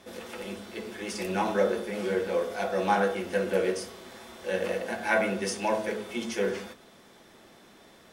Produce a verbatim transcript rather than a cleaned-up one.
increase in number of the fingers or abnormality in terms of its uh, having dysmorphic features.